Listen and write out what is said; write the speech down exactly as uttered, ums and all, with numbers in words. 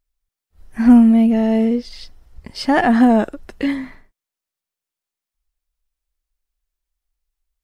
Oh my gosh. Shut up.